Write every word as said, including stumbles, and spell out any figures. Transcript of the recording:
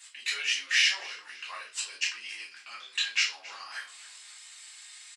Because you show it, replied Fledgeby in unintentional rhyme.